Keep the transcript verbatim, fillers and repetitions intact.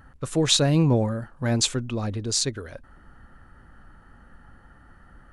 Before saying more, Ransford lighted a cigarette.